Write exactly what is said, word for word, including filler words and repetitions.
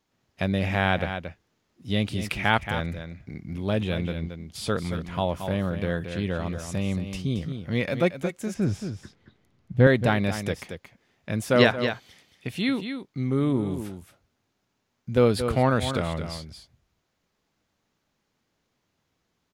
and they had Yankees, Yankees captain, captain, legend, legend, and certainly, certainly Hall of Famer Derek Jeter, Jeter on the same, on the same team. team. I mean, I mean like, like this, this is very, very dynastic. dynastic. And so, yeah, so yeah. if you, if you move those, those cornerstones, cornerstones